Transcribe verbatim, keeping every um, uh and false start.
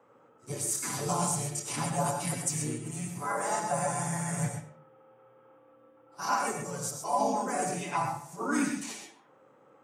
This closet cannot contain me forever. I was already a freak.